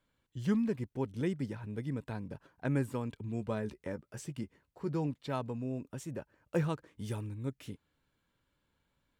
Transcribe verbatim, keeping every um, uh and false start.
ꯌꯨꯝꯗꯒꯤ ꯄꯣꯠ ꯂꯩꯕ ꯌꯥꯍꯟꯕꯒꯤ ꯃꯇꯥꯡꯗ ꯑꯦꯃꯥꯖꯣꯟ ꯃꯣꯕꯥꯏꯜ ꯑꯦꯞ ꯑꯁꯤꯒꯤ ꯈꯨꯗꯣꯡꯆꯥꯕ ꯃꯑꯣꯡ ꯑꯁꯤꯗ ꯑꯩꯍꯥꯛ ꯌꯥꯝꯅ ꯉꯛꯈꯤ ꯫